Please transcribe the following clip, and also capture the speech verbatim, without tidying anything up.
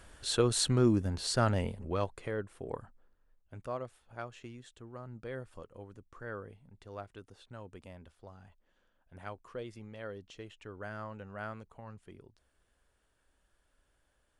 so smooth and sunny and well cared for, and thought of how she used to run barefoot over the prairie until after the snow began to fly, and how Crazy Mary chased her round and round the cornfield.